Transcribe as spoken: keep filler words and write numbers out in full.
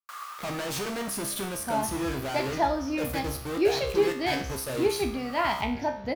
A measurement system is considered valid that tells you that you should do this, you should do that, and cut this.